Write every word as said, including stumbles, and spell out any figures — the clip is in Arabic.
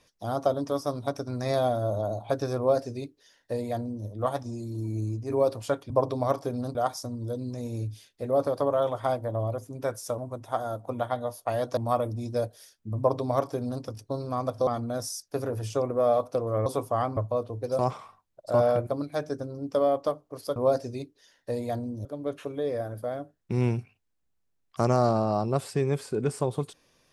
يعني انا اتعلمت مثلا حته ان هي حته الوقت دي، يعني الواحد يدير وقته بشكل برضه مهارة ان انت احسن، لان الوقت يعتبر اغلى حاجه. لو عرفت ان انت هتستخدمه ممكن تحقق كل حاجه في حياتك. مهاره جديده برضه، مهاره ان انت تكون عندك طبعا الناس تفرق في الشغل بقى اكتر، والتواصل في علاقات وكده. صح صح. آه كمان حته ان انت بقى بتاخد كورسات الوقت دي، آه يعني جنب الكليه، يعني فاهم. امم انا عن نفسي نفسي لسه ما وصلتش